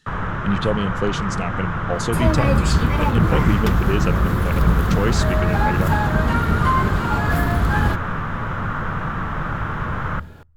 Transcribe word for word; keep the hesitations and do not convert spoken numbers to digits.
and you tell me inflation's not going to also be ten percent, and frankly, even if it is, I don't think I have another choice because I don't.